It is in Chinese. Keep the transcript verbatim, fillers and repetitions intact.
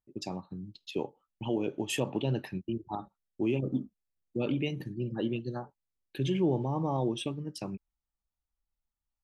我讲了很久，然后我我需要不断的肯定他，我要一我要一边肯定他，一边跟他，可这是我妈妈，我需要跟他讲。